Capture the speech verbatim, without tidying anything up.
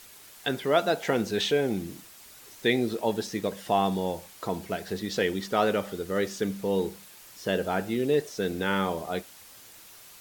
And throughout that transition, things obviously got far more complex. As you say, we started off with a very simple set of ad units, and now I